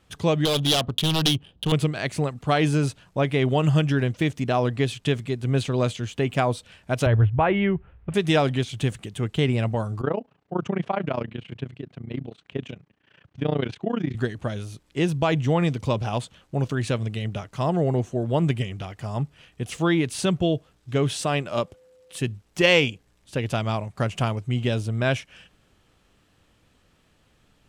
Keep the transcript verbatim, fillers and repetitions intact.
Club, you'll have the opportunity to win some excellent prizes like a one hundred fifty dollars gift certificate to Mister Lester Steakhouse at Cypress Bayou, a fifty dollars gift certificate to Acadiana Bar and Grill, or a twenty-five dollars gift certificate to Mabel's Kitchen. The only way to score these great prizes is by joining the clubhouse, ten thirty-seven the game dot com or ten forty-one the game dot com. It's free. It's simple. Go sign up today. Let's take a time out on Crunch Time with Miguez and Mesh.